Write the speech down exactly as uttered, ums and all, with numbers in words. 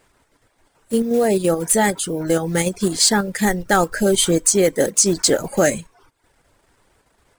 因为有在主流媒体上看到科学界的记者会